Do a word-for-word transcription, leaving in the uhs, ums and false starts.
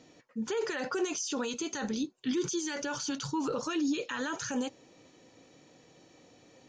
Dès que la connexion est établie, l'utilisateur se trouve relié à l'intranet.